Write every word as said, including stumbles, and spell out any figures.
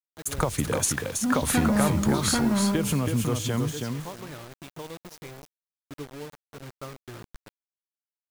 Coffee Desk. Coffee Campus. Pierwszym naszym gościem